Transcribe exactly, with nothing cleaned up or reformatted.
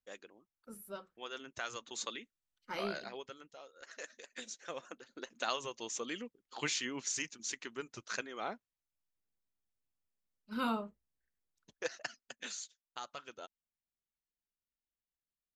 يا جنوة. بالظبط. هو ده اللي انت عايزه توصلي؟ آه، حقيقي. هو ده اللي انت عاوز- هو ده اللي انت عاوزه توصلي له؟ تخشي يو اف سي تمسكي بنت تتخانقي معاه؟ اه. اعتقد